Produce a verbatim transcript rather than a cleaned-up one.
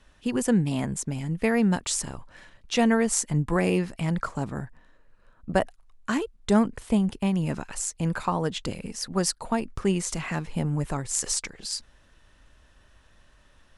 He was a man's man, very much so, generous and brave and clever. But I don't think any of us in college days was quite pleased to have him with our sisters.